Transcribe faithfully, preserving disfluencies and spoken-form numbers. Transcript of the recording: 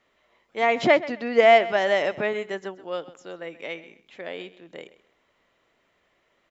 Yeah, I tried to do that, but like apparently it doesn't work. So like I try to like